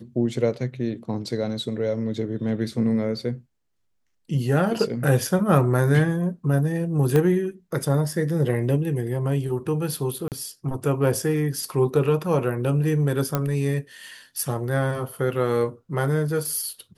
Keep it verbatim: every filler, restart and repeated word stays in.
पूछ रहा था कि कौन से गाने सुन रहे हो आप, मुझे भी, मैं भी सुनूंगा वैसे यार फिर से। ऐसा ना मैंने मैंने मुझे भी अचानक से एक दिन रैंडमली मिल गया। मैं यूट्यूब में सोच मतलब ऐसे ही स्क्रॉल कर रहा था और रैंडमली मेरे सामने ये सामने आया। फिर अ, मैंने जस्ट